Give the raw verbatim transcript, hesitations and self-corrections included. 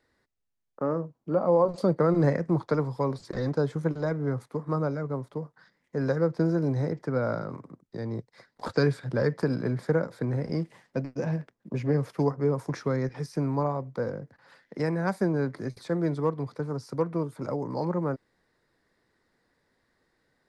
اه لا، هو اصلا كمان النهائيات مختلفة خالص. يعني انت شوف، اللعب بيبقى مفتوح، مهما اللعب كان مفتوح، اللعيبة بتنزل النهائي بتبقى يعني مختلفة. لعيبة ال- الفرق في النهائي أداءها مش بيبقى مفتوح، بيبقى مقفول شوية، تحس إن الملعب آه، يعني عارف إن الشامبيونز برضو مختلفة، بس برضو في الأول عمر ما